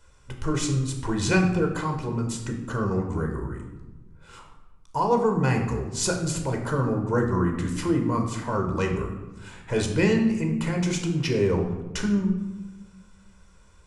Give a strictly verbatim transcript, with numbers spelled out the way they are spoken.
The persons present their compliments to Colonel Gregory. Oliver Mankell, sentenced by Colonel Gregory to three months' hard labor, has been in Canterstone Jail two